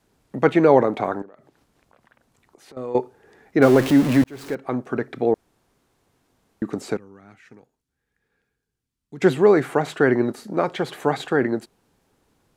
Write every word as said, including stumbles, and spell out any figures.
but you know what I'm talking about. So, you know, like you, you just get unpredictable, you consider rational, which is really frustrating. And it's not just frustrating, it's